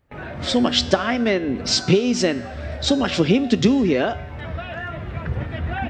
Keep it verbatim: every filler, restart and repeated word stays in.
So much time and space and so much for him to do here.